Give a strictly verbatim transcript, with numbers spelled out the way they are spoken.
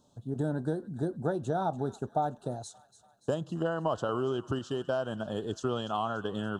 You're doing a good, good, great job with your podcast. Thank you very much. I really appreciate that. And it's really an honor to inter-